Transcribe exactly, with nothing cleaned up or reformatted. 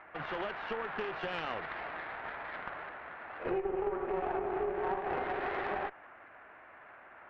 So let's sort this out.